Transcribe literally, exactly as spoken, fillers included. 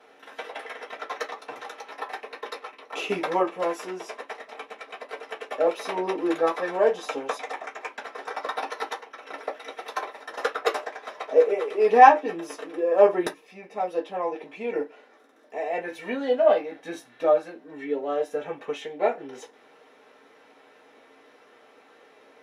Keyboard presses. Absolutely nothing registers. It, it happens every few times I turn on the computer, and it's really annoying. It just doesn't realize that I'm pushing buttons.